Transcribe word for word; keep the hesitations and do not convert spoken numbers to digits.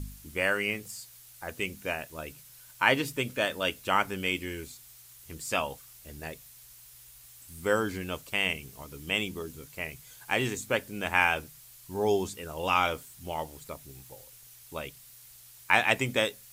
variants. I think that, like, I just think that, like, Jonathan Majors himself and that version of Kang, or the many versions of Kang, I just expect him to have roles in a lot of Marvel stuff moving forward. Like, I, I think that